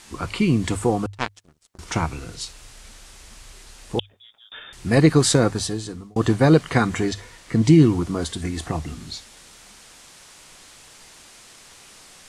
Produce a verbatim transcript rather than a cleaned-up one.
who are keen to form attachments with travellers. For medical services in the more developed countries can deal with most of these problems.